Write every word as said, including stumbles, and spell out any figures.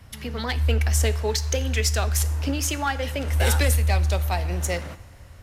people might think are so-called dangerous dogs. Can you see why they think that? It's basically down to dog fighting, isn't it?